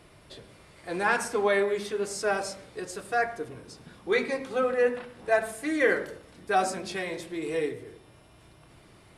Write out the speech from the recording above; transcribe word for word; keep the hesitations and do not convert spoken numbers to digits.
And that's the way we should assess its effectiveness. We concluded that fear doesn't change behavior.